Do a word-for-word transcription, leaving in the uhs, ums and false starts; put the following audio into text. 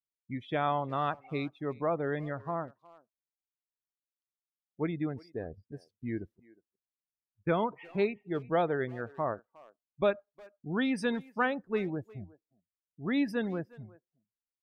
You shall not hate your brother in your heart. What do you do instead? This is beautiful. Don't hate your brother in your heart, but reason frankly with him. Reason with him.